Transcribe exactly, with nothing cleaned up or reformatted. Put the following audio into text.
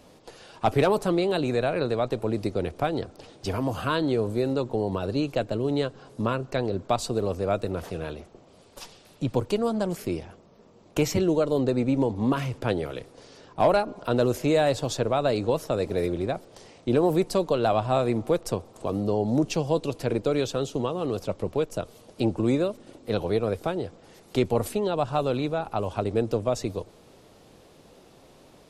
Aspiramos también a liderar el debate político en España. Llevamos años viendo cómo Madrid y Cataluña marcan el paso de los debates nacionales. ¿Y por qué no Andalucía? Que es el lugar donde vivimos más españoles. Ahora Andalucía es observada y goza de credibilidad. Y lo hemos visto con la bajada de impuestos, cuando muchos otros territorios se han sumado a nuestras propuestas, incluido el Gobierno de España, que por fin ha bajado el I V A a los alimentos básicos.